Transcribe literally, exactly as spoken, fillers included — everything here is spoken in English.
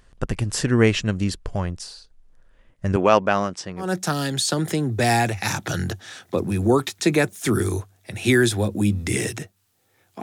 But the consideration of these points and the well-balancing... On a time, something bad happened, but we worked to get through, and here's what we did.